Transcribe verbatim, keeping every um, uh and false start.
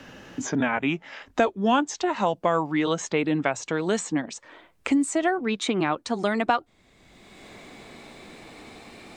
Cincinnati that wants to help our real estate investor listeners. Consider reaching out to learn about